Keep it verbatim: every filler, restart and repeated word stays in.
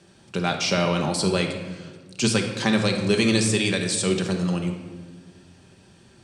after that show, and also like just like kind of like living in a city that is so different than the one you